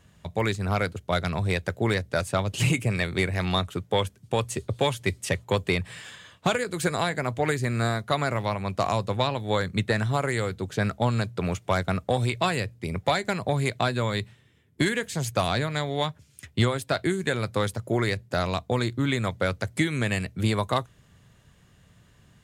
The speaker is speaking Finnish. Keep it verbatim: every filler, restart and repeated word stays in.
poliisin harjoituspaikan ohi, että kuljettajat saavat liikennevirhemaksut post, posti, postitse kotiin. Harjoituksen aikana poliisin kameravalvonta-auto valvoi, miten harjoituksen onnettomuuspaikan ohi ajettiin. Paikan ohi ajoi yhdeksänsataa ajoneuvoa, joista yksitoista kuljettajalla oli ylinopeutta kymmenen kaksikymmentä